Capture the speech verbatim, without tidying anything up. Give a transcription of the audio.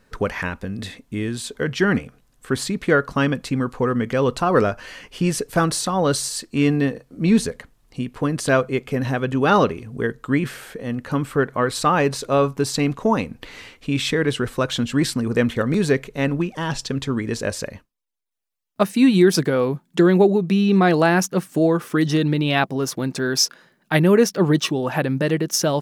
What happened is a journey. For C P R climate team reporter Miguel Otárola, he's found solace in music. He points out it can have a duality, where grief and comfort are sides of the same coin. He shared his reflections recently with N P R Music, and we asked him to read his essay. A few years ago, during what would be my last of four frigid Minneapolis winters, I noticed a ritual had embedded itself